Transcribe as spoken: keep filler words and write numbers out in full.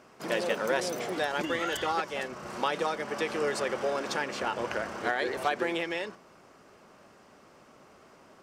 You guys getting arrested. That I'm bringing a dog in. My dog in particular is like a bull in a china shop. Okay. All right. If I bring him in.